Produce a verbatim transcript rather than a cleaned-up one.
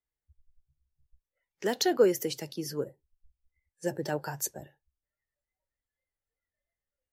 Dlaczego jesteś taki zły? Zapytał Kacper.